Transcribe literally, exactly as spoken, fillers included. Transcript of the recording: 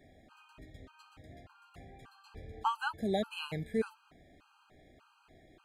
Although Colombia improved